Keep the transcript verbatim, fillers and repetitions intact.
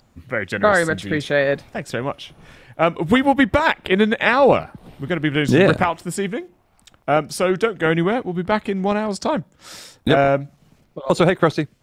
Very generous. Very much indeed. Appreciated. Thanks very much. Um, we will be back in an hour. We're going to be doing some yeah. rip outs this evening. Um, so don't go anywhere. We'll be back in one hour's time. Yep. Um, also, hey, Krusty.